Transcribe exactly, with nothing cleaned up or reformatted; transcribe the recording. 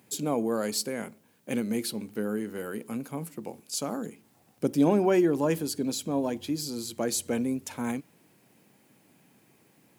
to know where I stand. And it makes them very, very uncomfortable. Sorry. But the only way your life is going to smell like Jesus is by spending time